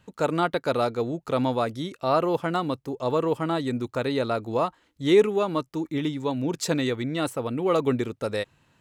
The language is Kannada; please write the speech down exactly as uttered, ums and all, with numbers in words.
ಕರ್ನಾಟಕ ರಾಗವು ಕ್ರಮವಾಗಿ ಆರೋಹಣ ಮತ್ತು ಅವರೋಹಣ ಎಂದು ಕರೆಯಲಾಗುವ ಏರುವ ಮತ್ತು ಇಳಿಯುವ ಮೂರ್ಛನೆಯ ವಿನ್ಯಾಸವನ್ನು ಒಳಗೊಂಡಿರುತ್ತದೆ.